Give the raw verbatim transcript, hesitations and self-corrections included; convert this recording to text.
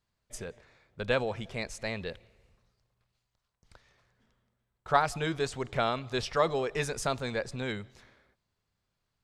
it. The devil, he can't stand it. Christ knew this would come. This struggle isn't something that's new.